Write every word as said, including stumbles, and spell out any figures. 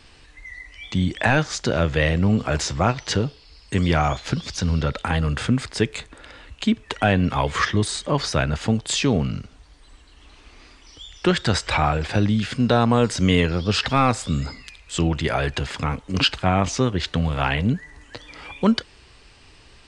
Die erste Erwähnung als Warte im Jahr fünfzehnhunderteinundfünfzig gibt einen Aufschluss auf seine Funktion. Durch das Tal verliefen damals mehrere Straßen, so die alte Frankenstraße Richtung Rhein und